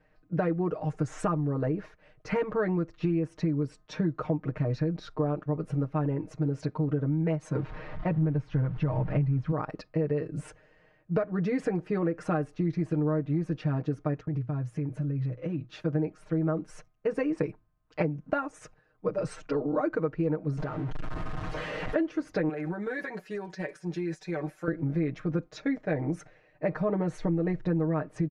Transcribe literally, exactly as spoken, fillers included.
they would offer some relief. Tampering with G S T was too complicated. Grant Robertson, the finance minister, called it a massive administrative job, and he's right, it is. But reducing fuel excise duties and road user charges by twenty-five cents a litre each for the next three months is easy. And thus, with a stroke of a pen, it was done. Interestingly, removing fuel tax and G S T on fruit and veg were the two things economists from the left and the right said